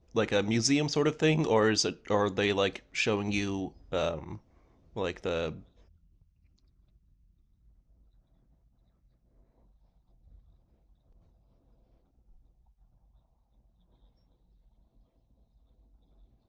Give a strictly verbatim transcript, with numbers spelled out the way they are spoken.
like a museum sort of thing, or is it, or are they like showing you um like the